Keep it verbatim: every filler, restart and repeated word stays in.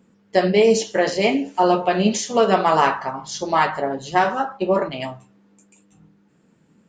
També és present a la península de Malacca, Sumatra, Java i Borneo.